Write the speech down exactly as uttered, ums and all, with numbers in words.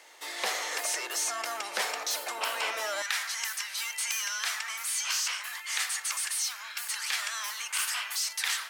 C'est le sang dans mes veines qui bouille mes remèdes de vieux théorèmes. Même si j'aime cette sensation de rien à l'extrême, j'ai toujours